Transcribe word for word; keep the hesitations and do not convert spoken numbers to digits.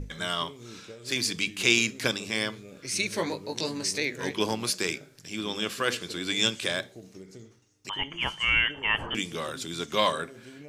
now. Seems to be Cade Cunningham. Is he from Oklahoma State, right? Oklahoma State. He was only a freshman, so he's a young cat. Shooting guard, so he's a guard.